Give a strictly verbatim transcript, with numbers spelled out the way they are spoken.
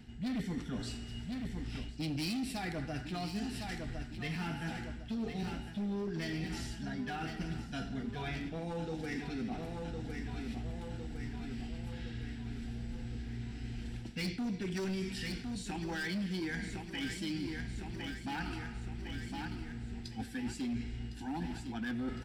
Beautiful closet, beautiful closet. In the inside of that closet, inside of that closet they had uh, two, they had two lengths like that that were going all the way to the back, all the way to the back, all the way to the back. They put the unit they put somewhere in here, facing here, back, back, or facing front, whatever.